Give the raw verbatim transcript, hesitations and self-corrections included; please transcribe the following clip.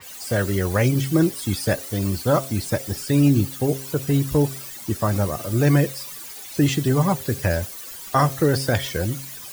necessary arrangements. You set things up, you set the scene, you talk to people, you find out about the limits. So you should do aftercare. After a session,